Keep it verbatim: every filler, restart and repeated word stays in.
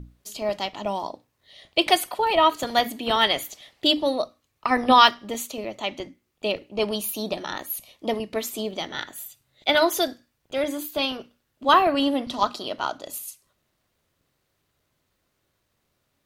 stereotype at all. Because quite often, let's be honest, people are not the stereotype that they that we see them as, that we perceive them as. And also, there's this thing, why are we even talking about this?